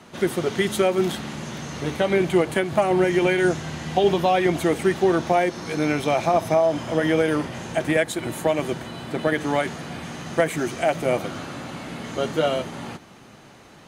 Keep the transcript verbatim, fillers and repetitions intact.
For the pizza ovens, they come into a ten pound regulator, hold the volume through a three quarter pipe, and then there's a half pound regulator at the exit in front of the to bring it to the right pressures at the oven. But uh,